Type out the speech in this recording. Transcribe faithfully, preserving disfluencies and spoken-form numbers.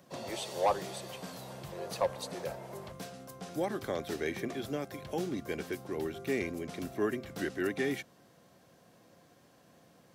use of water usage, and it's helped us do that. Water conservation is not the only benefit growers gain when converting to drip irrigation.